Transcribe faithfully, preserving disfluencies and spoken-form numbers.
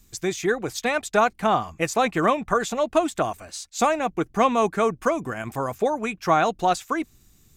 this year with Stamps dot com. It's like your own personal post office. Sign up with promo code PROGRAM for a four-week trial plus free